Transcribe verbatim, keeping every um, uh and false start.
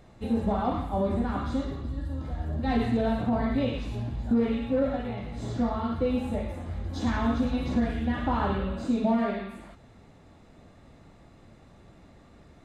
This is bomb, always an option. Guys, feel that core engaged. Gritting through again, strong basics. Challenging and training that body. Two more rings.